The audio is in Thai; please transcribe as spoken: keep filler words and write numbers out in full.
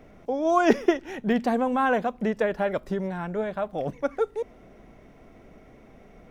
อุ้ยดีใจมากๆเลยครับดีใจแทนกับทีมงานด้วยครับผม